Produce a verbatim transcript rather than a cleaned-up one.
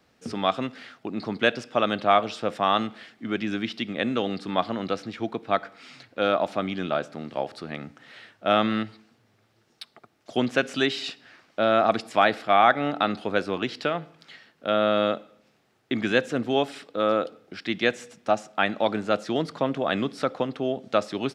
zu machen und ein komplettes parlamentarisches Verfahren über diese wichtigen Änderungen zu machen und das nicht Huckepack äh, auf Familienleistungen draufzuhängen. Ähm, grundsätzlich äh, habe ich zwei Fragen an Professor Richter. Äh, Im Gesetzentwurf äh, steht jetzt, dass ein Organisationskonto, ein Nutzerkonto, das juristisch